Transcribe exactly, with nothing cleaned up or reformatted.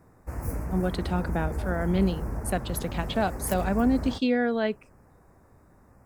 on what to talk about for our mini, except just to catch up. So I wanted to hear, like